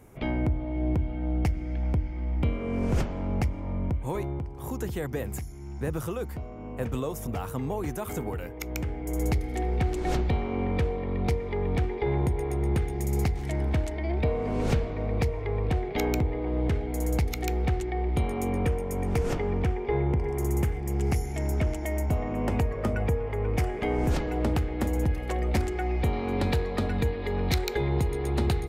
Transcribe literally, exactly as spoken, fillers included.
Hoi, goed dat je er bent. We hebben geluk. Het belooft vandaag een mooie dag te worden.